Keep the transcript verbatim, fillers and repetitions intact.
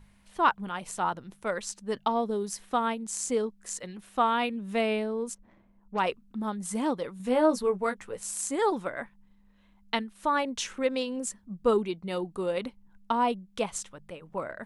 Thought when I saw them first that all those fine silks and fine veils, why, Ma'amselle, their veils were worked with silver. And fine trimmings boded no good. I guessed what they were.